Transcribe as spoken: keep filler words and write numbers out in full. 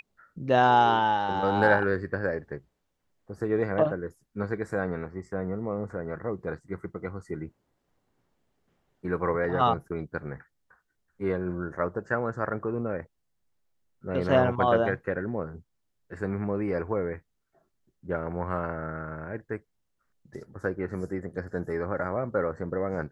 Como una de las Da. lucecitas de AirTag. Entonces yo dije, Oh, tal no sé qué se dañó, no sé si se dañó el modem, se dañó el router, así que fui para que José y lo probé allá ajá, con su internet. Y el router, chamo, eso arrancó de una vez. No, ahí ese nos es el dimos cuenta modem. que, que era el modem. Ese mismo día, el jueves, llamamos a AirTag. Pues hay que siempre te dicen que setenta y dos horas van, pero siempre van antes.